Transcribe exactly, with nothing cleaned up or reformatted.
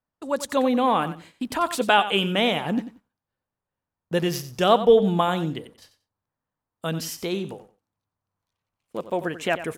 what's going on. He talks about a man that is double-minded, unstable. Flip over to chapter